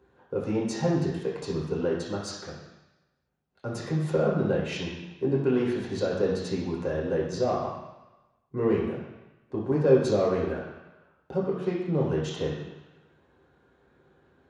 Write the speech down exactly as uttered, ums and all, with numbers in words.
of the intended victim of the Leyte massacre, and to confirm the nation in the belief of his identity with their late Tsar, Marina, the widowed Tsarina, publicly acknowledged him.